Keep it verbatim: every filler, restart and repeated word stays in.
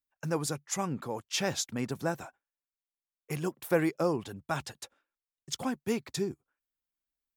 and there was a trunk or chest made of leather. It looked very old and battered. It's quite big, too.